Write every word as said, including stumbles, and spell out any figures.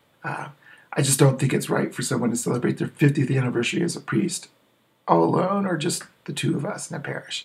Uh, I just don't think it's right for someone to celebrate their fiftieth anniversary as a priest all alone, or just the two of us in a parish.